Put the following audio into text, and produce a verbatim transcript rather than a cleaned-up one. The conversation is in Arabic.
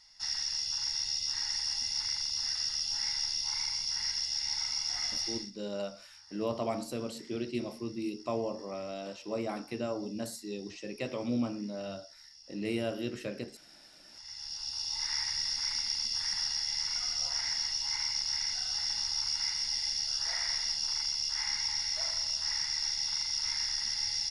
المفروض آه، اللي هو طبعا السايبر سيكيورتي المفروض يتطور آه، شويه عن كده، والناس والشركات عموما آه، اللي هي غير شركات.